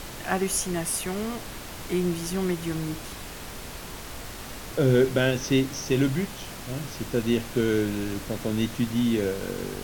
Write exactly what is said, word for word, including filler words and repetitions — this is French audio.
hallucination et une vision médiumnique? euh, ben, c'est, c'est le but, hein, c'est-à-dire que quand on étudie euh,